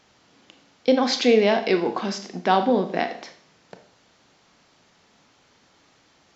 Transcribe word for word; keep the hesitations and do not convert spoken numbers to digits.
In Australia, it would cost double that.